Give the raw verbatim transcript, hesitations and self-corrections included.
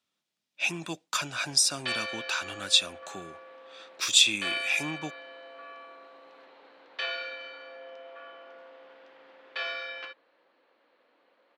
행복한 한 쌍이라고 단언하지 않고 굳이 행복